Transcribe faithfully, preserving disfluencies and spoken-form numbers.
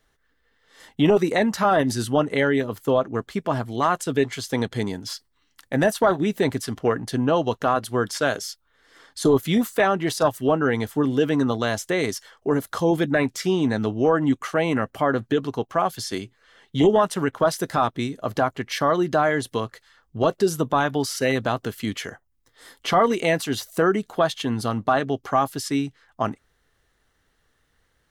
You know, the end times is one area of thought where people have lots of interesting opinions. And that's why we think it's important to know what God's Word says. So if you found yourself wondering if we're living in the last days, or if COVID nineteen and the war in Ukraine are part of biblical prophecy, you'll want to request a copy of Doctor Charlie Dyer's book, What Does the Bible Say About the Future? Charlie answers thirty questions on Bible prophecy, on